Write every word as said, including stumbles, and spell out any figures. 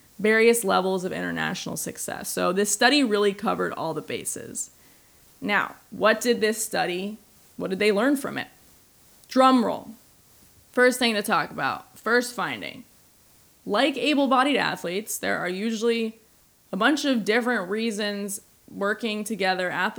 various levels of international success. So this study really covered all the bases. Now, what did this study, what did they learn from it? Drum roll. First thing to talk about, first finding. Like able-bodied athletes, there are usually a bunch of different reasons working together at